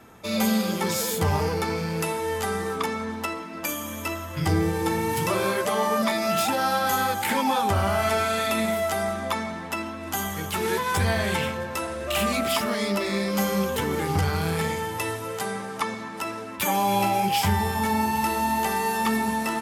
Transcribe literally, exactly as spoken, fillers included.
Don't you